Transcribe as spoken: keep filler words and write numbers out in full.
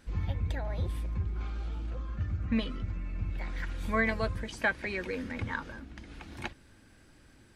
A toys. Maybe. We're gonna look for stuff for your room right now though.